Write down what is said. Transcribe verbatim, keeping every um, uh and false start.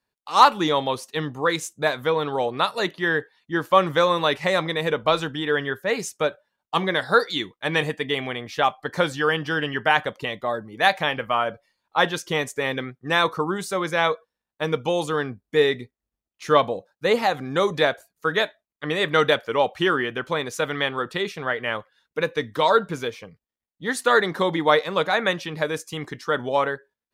oddly almost embraced that villain role. Not like your your fun villain, like, hey, I'm going to hit a buzzer beater in your face, but I'm going to hurt you and then hit the game-winning shot because you're injured and your backup can't guard me. That kind of vibe. I just can't stand him. Now Caruso is out, and the Bulls are in big trouble. They have no depth. Forget, I mean, they have no depth at all, period. They're playing a seven-man rotation right now. But at the guard position, you're starting Coby White. And look, I mentioned how this team could tread water.